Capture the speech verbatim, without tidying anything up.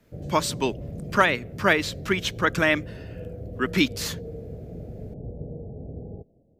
possible. Pray, praise, preach, proclaim, repeat.